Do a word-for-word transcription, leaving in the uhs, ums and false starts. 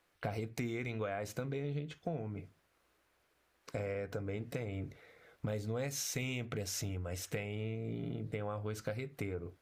Carreteira, em Goiás também a gente come. É, também tem. Mas não é sempre assim, mas tem, tem um arroz carreteiro.